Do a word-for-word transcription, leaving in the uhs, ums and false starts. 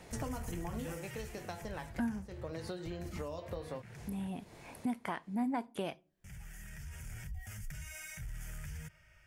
¿Esto matrimonio? ¿Por qué crees que estás en la cárcel con esos jeans rotos o...? Ne, naka, nandakke.